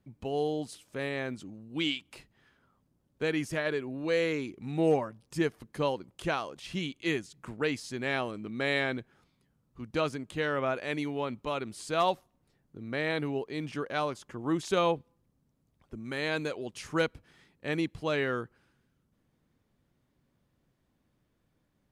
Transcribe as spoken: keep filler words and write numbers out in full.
Bulls fans weak that he's had it way more difficult in college. He is Grayson Allen, the man who doesn't care about anyone but himself, the man who will injure Alex Caruso, the man that will trip any player